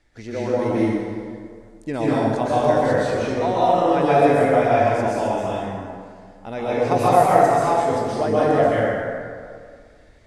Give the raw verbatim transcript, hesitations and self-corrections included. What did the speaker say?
Because you don't want to be, you know, comparison. Oh, I live there, I have this all the time. And I go, how far is this house? Right there.